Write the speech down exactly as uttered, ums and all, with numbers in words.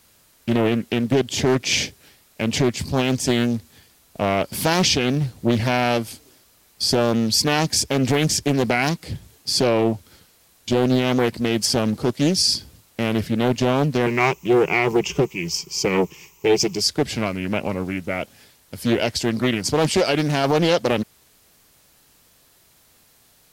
you know, in, in good church and church planting uh, fashion, we have some snacks and drinks in the back. So Joni Amrick made some cookies. And if you know Joan, they're not your average cookies. So there's a description on them. You might want to read that. A few extra ingredients. But I'm sure I didn't have one yet, but I'm